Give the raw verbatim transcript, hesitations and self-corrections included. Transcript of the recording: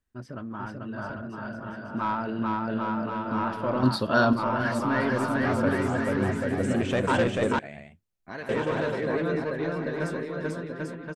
مثلا مع ال مع ال مع ال مع فرنسا، آه مع اسمها ايه بس اسمها ايه بس مش شايف عارف شايف يعني عارف ايه تقريبا تقريبا